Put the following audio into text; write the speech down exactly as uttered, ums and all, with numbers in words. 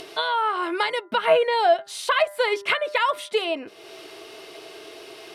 Oh, meine Beine! Scheiße, ich kann nicht aufstehen!